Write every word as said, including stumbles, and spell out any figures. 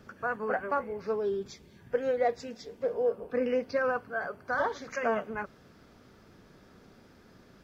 Побуживають. Прилетить, прилетела пташечка.